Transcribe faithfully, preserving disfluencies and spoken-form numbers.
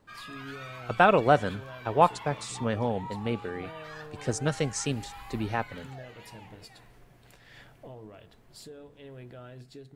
About eleven, I walked back to my home in Maybury because nothing seemed to be happening. All right. So anyway, guys, just